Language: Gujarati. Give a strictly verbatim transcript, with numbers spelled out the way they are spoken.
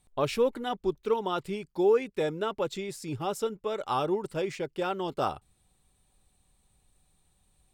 અશોકના પુત્રોમાંથી કોઈ તેમના પછી સિંહાસન પર આરૂઢ થઈ શક્યા નહોતા.